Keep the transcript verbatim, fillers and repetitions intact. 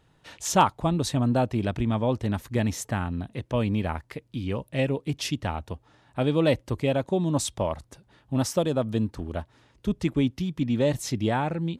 Sa, quando siamo andati la prima volta in Afghanistan e poi in Iraq, io ero eccitato. Avevo letto che era come uno sport, una storia d'avventura. Tutti quei tipi diversi di armi